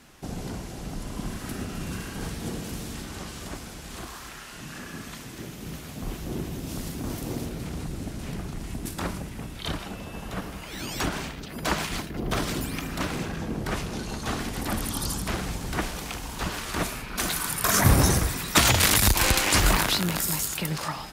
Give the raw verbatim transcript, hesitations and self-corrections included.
She makes my skin crawl.